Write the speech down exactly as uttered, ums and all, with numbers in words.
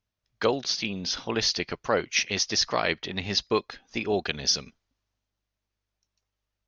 Goldstein's holistic approach is described in his book "The Organism".